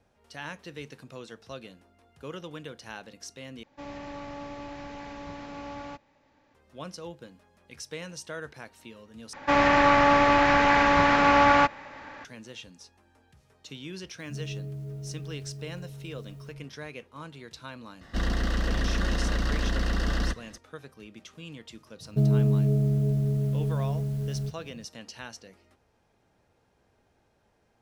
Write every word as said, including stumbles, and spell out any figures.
To activate the Composer plugin, go to the Window tab and expand the... Once open, expand the Starter Pack field and you'll see transitions. To use a transition, simply expand the field and click and drag it onto your timeline. But ensure the separation of the clips lands perfectly between your two clips on the timeline. Overall, this plugin is fantastic.